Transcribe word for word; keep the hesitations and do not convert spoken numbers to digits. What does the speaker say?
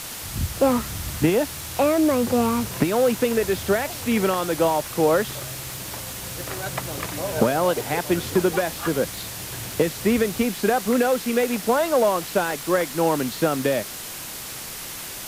Yeah. Do you? And my dad. The only thing that distracts Stephen on the golf course, well, it happens to the best of us. If Stephen keeps it up, who knows, he may be playing alongside Greg Norman someday.